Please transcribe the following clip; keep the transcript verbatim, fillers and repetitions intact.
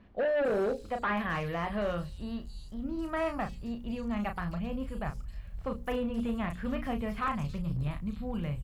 โอ้จะตายหายอยู่แล้วเธออีอีนี่แม่งแบบอีดีลงานกับต่างประเทศนี่คือแบบสุดตีนจริงๆอ่ะคือไม่เคยเจอชาติไหนเป็นอย่างเงี้ยนี่พูดเลย